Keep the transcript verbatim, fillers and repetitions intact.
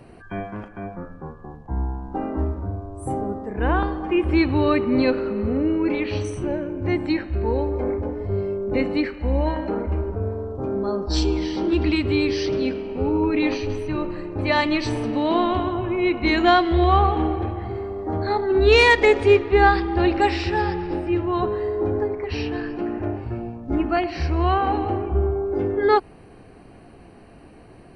С утра ты сегодня хмуришься до сих пор, до сих пор. Молчишь, не глядишь и куришь все, тянешь свой беломор. А мне до тебя только шаг всего, только шаг небольшой. Но